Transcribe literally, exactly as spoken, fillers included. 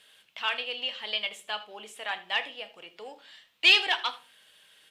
ಠಾಣೆಯಲ್ಲಿ ಹಲ್ಲೆ ನಡೆಸಿದ ಪೊಲೀಸರ ನಡೆಯ ಕುರಿತು ತೀವ್ರ